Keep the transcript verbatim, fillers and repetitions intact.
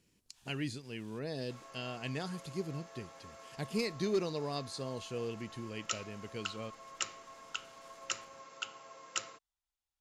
I recently read, uh, I now have to give an update to it. I can't do it on the Rob Saul show. It'll be too late by then because uh,